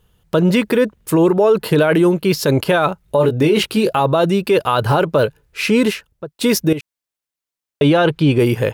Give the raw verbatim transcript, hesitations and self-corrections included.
पंजीकृत फ़्लोरबॉल खिलाड़ियों की संख्या और देश की आबादी के आधार पर शीर्ष पच्चीस देशों की सूची तैयार की गई है।